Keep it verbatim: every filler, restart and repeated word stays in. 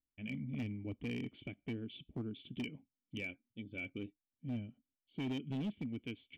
and what they expect their supporters to do. Yeah, exactly. Yeah. So the, the nice thing with this